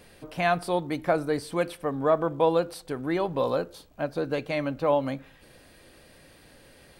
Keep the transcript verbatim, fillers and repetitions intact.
Canceled because they switched from rubber bullets to real bullets. That's what they came and told me.